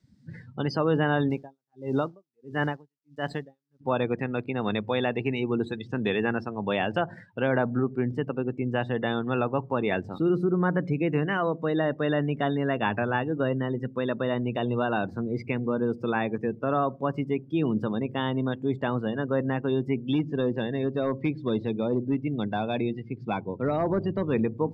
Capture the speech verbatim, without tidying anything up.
अनि सबैजनाले निकाल्न थाले लगभग धेरैजनाको तीन चार सय डायमन्ड परेको थिएन किनभने पहिलादेखि नै इभोल्युसन स्टोन धेरैजनासँग भइहाल्छ र एउटा ब्लु प्रिन्ट चाहिँ तपाईँको तीन चार सय डायमन्डमा लगभग परिहाल्छ। सुरु सुरुमा त ठिकै थियो होइन, अब पहिला पहिला निकाल्नेलाई घाटा लाग्यो, गैरनाले चाहिँ पहिला पहिला निकाल्नेवालाहरूसँग स्क्याम गर्यो जस्तो लागेको थियो। तर पछि चाहिँ के हुन्छ भने कहानीमा ट्विस्ट आउँछ होइन, गैरनाको यो चाहिँ ग्लिच रहेछ होइन, यो चाहिँ अब फिक्स भइसक्यो, अहिले दुई तिन घन्टा अगाडि यो चाहिँ फिक्स भएको र अब चाहिँ तपाईँहरूले